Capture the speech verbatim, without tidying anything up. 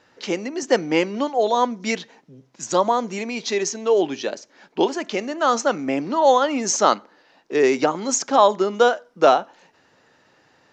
kendimizde memnun olan bir zaman dilimi içerisinde olacağız. Dolayısıyla kendinden aslında memnun olan insan e, yalnız kaldığında da